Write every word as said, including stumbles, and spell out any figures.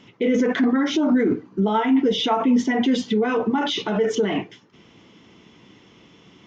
It is a commercial route lined with shopping centres throughout much of its length.